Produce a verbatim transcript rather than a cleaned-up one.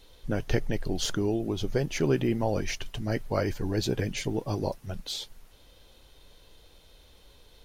No technical school was eventually demolished to make way for residential allotments.